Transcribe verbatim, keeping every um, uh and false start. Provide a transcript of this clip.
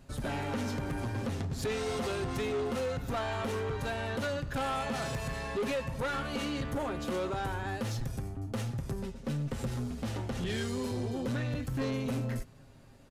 Seal the deal with flowers and a card. You'll get brownie points for that. You may think